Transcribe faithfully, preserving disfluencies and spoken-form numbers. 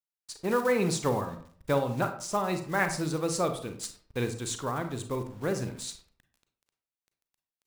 In a rainstorm fell nut-sized masses of a substance that is described as both resinous